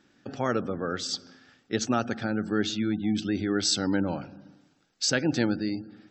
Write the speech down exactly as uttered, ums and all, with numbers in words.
a part of a verse, it's not the kind of verse you would usually hear a sermon on. Second Timothy